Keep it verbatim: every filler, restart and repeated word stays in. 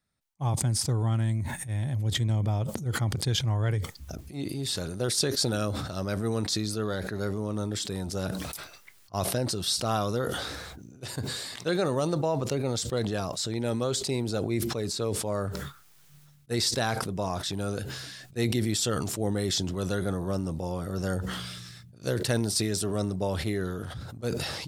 offense they're running and what you know about their competition already. You said it. They're six and oh. Um, everyone sees their record. Everyone understands that. Offensive style, they're they're going to run the ball, but they're going to spread you out. So, you know, most teams that we've played so far, they stack the box. You know, they give you certain formations where they're going to run the ball, or their their tendency is to run the ball here. But